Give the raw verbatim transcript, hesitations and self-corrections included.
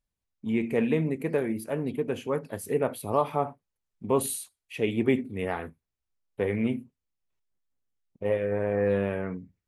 يكلمني كده ويسألني كده شوية أسئلة بصراحة. بص شيبتني يعني، فاهمني؟ آه